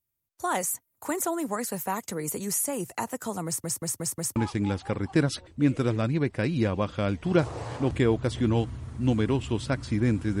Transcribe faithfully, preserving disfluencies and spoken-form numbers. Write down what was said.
Plus, Quince only works with factories that use safe, ethical and responsible en las carreteras mientras la nieve caía a baja altura, lo que ocasionó numerosos accidentes de